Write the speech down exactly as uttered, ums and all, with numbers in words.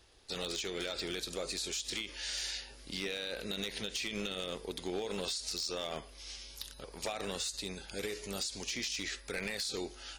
za nas začel veljati v letu dva tisoč tri, je na nek način odgovornost za varnost in red na smučiščih prenesel